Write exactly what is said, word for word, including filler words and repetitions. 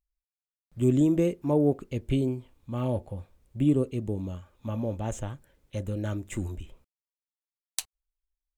Jolimbe mawuok e piny maoko biro e boma ma Mombasa e dho nam chumbi.